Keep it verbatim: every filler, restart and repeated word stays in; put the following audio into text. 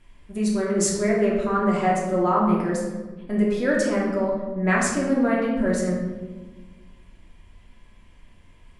These women squarely upon the heads of the lawmakers and the puritanical, masculine-minded person